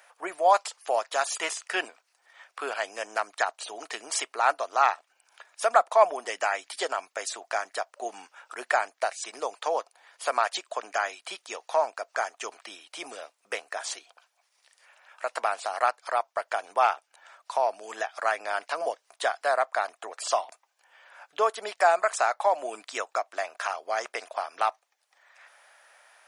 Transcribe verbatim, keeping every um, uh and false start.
Rewards for Justice ขึ้นเพื่อให้เงินนำจับสูงถึงสิบล้านดอลลาร์สำหรับข้อมูลใดๆที่จะนำไปสู่การจับกุมหรือการตัดสินลงโทษสมาชิกคนใดที่เกี่ยวข้องกับการโจมตีที่เมืองเบงกาซีรัฐบาลสหรัฐรับประกันว่าข้อมูลและรายงานทั้งหมดจะได้รับการตรวจสอบโดยจะมีการรักษาข้อมูลเกี่ยวกับแหล่งข่าวไว้เป็นความลับ